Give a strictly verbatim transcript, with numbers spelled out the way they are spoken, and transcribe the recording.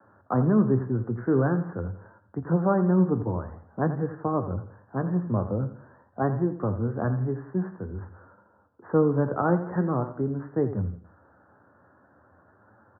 I know this is the true answer because I know the boy and his father and his mother and his brothers and his sisters, so that I cannot be mistaken.